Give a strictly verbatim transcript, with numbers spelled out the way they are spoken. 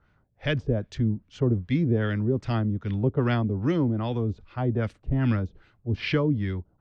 headset to sort of be there in real time. You can look around the room and all those high def cameras will show you